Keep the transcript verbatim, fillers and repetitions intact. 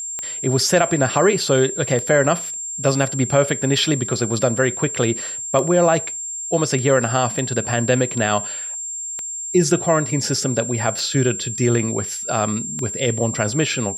It was set up in a hurry. So, okay, fair enough. Doesn't have to be perfect initially because it was done very quickly. But we're like almost a year and a half into the pandemic now. Is the quarantine system that we have suited to dealing with um, with airborne transmission or